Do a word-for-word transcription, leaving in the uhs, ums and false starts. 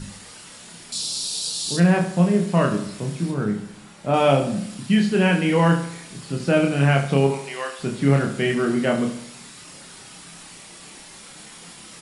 We're going to have plenty of targets. Don't you worry. Um, Houston at New York. It's a seven and a half total. New York's a two hundred favorite. We got